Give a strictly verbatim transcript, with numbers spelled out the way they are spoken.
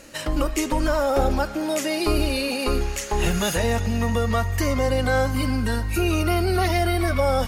Notibuna matnovi Hema reyak numba matte mere na hinda Hinen neherina ba